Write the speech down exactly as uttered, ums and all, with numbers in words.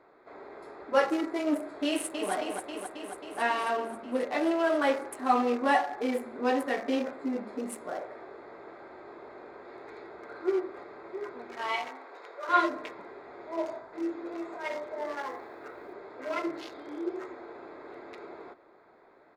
What do you think is tasteless? Um, would anyone like to tell me what is what is their favorite food taste like? Okay. Um, well, it's like uh, warm cheese.